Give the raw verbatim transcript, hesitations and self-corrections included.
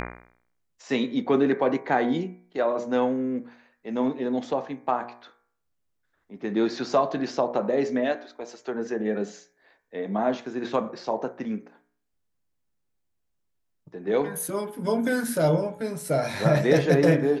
Sim, e quando ele pode cair, que elas não ele não, ele não sofre impacto. Entendeu? Se o salto ele salta dez metros, com essas tornozeleiras é, mágicas, ele só salta trinta. Entendeu? Pensou, vamos pensar, vamos pensar. Já veja aí, veja